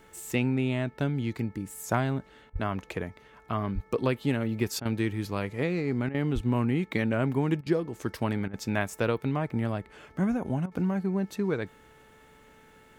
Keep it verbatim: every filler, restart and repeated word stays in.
sing the anthem. You can be silent. No, I'm kidding. Um, but like, you know, you get some dude who's like, hey, my name is Monique and I'm going to juggle for twenty minutes. And that's that open mic. And you're like, remember that one open mic we went to where the